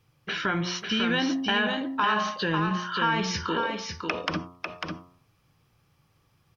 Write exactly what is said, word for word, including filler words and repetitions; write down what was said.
From Stephen F. Aston High School. High School.